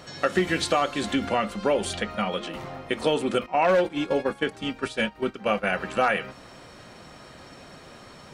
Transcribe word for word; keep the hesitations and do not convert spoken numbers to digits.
Our featured stock is DuPont Fabros technology. It closed with an R O E over fifteen percent with above average volume.